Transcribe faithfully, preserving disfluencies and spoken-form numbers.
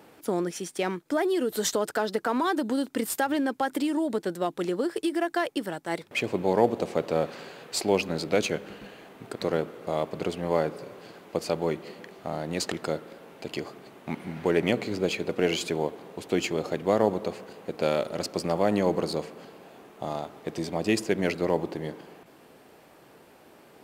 систем. Планируется, что от каждой команды будут представлены по три робота, два полевых игрока и вратарь. Вообще футбол роботов – это сложная задача, которая подразумевает под собой несколько таких более мелких задач. Это прежде всего устойчивая ходьба роботов, это распознавание образов, это взаимодействие между роботами.